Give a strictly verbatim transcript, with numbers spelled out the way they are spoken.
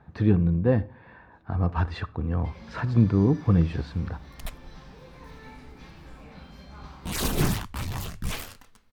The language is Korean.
드렸는데 아마 받으셨군요. 사진도 보내주셨습니다.